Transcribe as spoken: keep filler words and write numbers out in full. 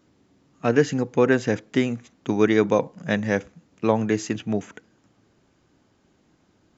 other Singaporeans have things to worry about and have long since moved